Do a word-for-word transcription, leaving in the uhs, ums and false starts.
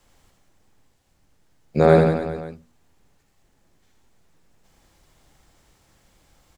Nein.